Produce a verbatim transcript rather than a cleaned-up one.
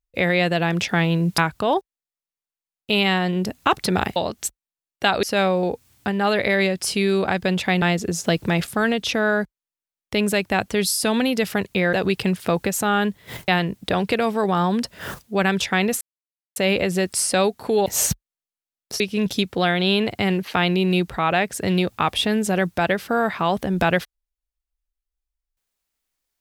area that I'm trying to tackle and optimize. That so another area too I've been trying to optimize is like my furniture, things like that. There's so many different areas that we can focus on, and don't get overwhelmed. What I'm trying to say is it's so cool. We can keep learning and finding new products and new options that are better for our health and better for